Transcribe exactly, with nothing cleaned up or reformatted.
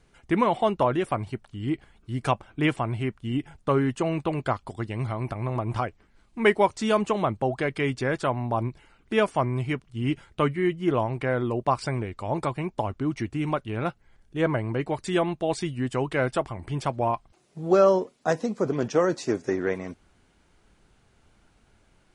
點樣看待呢一份協議，以及呢一份協議對中東格局嘅影響等等問題。美國之音中文部嘅記者就問：呢一份協議對於伊朗嘅老百姓嚟講，究竟代表住啲乜嘢呢？呢一名美國之音波斯語組嘅執行編輯話：Well, I think for the majority of the Iranian